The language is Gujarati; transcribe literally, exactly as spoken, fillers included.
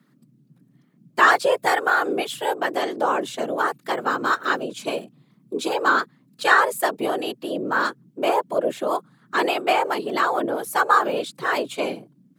તાજેતરમાં મિશ્ર બદલ દોડ શરૂઆત કરવામાં આવી છે, જેમાં ચાર સભ્યોની ટીમમાં બે પુરુષો અને બે મહિલાઓનો સમાવેશ થાય છે.